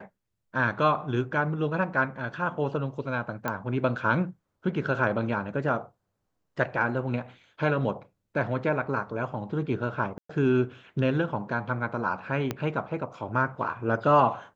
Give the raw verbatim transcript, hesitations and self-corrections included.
อ่าก็หรือการรวมกระทั่งการอ่าค่าโฆษณาโฆษณาต่างๆพวกนี้บางครั้งธุรกิจเครือข่ายบางอย่างเนี่ยก็จะจัดการเรื่องพวกเนี้ยให้เราหมดแต่หัวใจหลักๆแล้วของธุรกิจเครือข่ายก็คือเน้นเรื่องของการทำการตลาดให้ให้กับให้กับเขามากกว่าแล้วก็